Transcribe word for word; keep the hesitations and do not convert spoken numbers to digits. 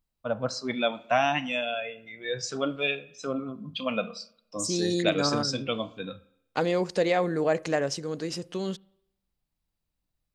para poder subir la montaña y se vuelve, se vuelve mucho más latoso. Entonces, Sí, claro, ese es un no. centro completo. A mí me gustaría un lugar claro, así como tú dices tú, un